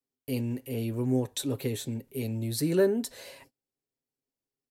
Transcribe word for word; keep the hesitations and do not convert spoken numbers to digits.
in a remote location in New Zealand.